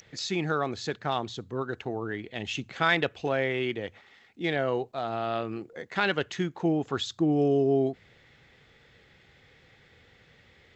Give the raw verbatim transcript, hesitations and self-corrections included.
seen her on the sitcom Suburgatory, and she kind of played, a, you know, um, kind of a too cool for school.